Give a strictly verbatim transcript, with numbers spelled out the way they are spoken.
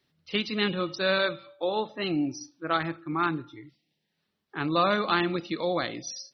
teaching them to observe all things that I have commanded you. And lo, I am with you always,